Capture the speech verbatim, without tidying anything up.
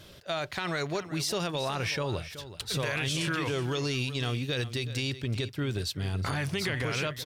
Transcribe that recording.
Uh, Conrad, what we still have a lot of show left, so I need true. you to really, you know, you got to dig deep and get through this, man. So, I think I got it.